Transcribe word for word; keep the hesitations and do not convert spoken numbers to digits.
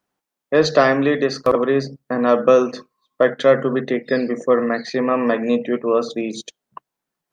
His timely discoveries enabled spectra to be taken before maximum magnitude was reached.